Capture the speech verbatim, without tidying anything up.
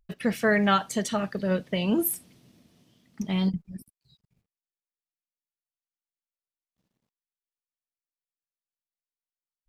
prefer not to talk about things. And